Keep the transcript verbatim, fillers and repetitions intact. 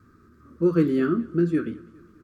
Aurélien Mazury.